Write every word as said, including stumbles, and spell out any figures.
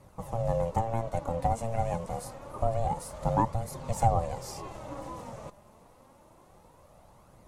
Fundamentalmente con tres ingredientes: judías, tomates y cebollas.